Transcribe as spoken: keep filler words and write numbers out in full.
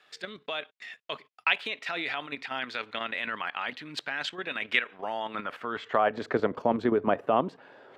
system, but okay, I can't tell you how many times I've gone to enter my iTunes password and I get it wrong on the first try just because I'm clumsy with my thumbs.